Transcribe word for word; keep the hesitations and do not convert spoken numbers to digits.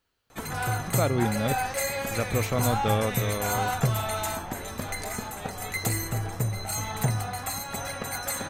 Paru innych zaproszono do, do